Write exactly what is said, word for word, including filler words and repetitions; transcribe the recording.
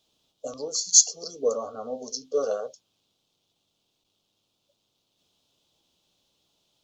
امروز هیچ توری با راهنما وجود دارد؟